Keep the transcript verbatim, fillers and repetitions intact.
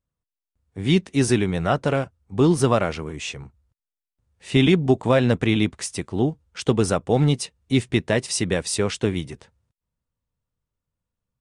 Вид из иллюминатора был завораживающим. Филипп буквально прилип к стеклу, чтобы запомнить и впитать в себя все, что видит.